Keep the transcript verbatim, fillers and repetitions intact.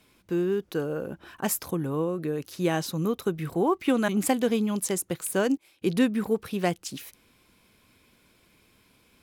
thérapeute, euh, astrologue, euh, qui a son autre bureau. Puis on a une salle de réunion de seize personnes et deux bureaux privatifs.